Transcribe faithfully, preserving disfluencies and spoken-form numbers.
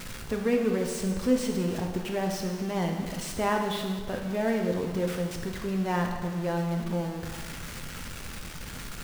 The rigorous simplicity of the dress of men establishes but very little difference between that of young and old.